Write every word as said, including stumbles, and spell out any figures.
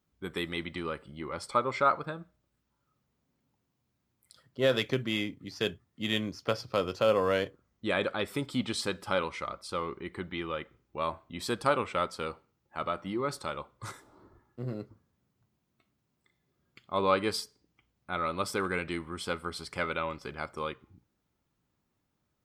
that they maybe do like a U S title shot with him. Yeah, they could be. You said you didn't specify the title, right? Yeah, I, I think he just said title shot. So it could be like, well, you said title shot, so how about the U S title? mm-hmm. Although I guess, I don't know, unless they were going to do Rusev versus Kevin Owens, they'd have to like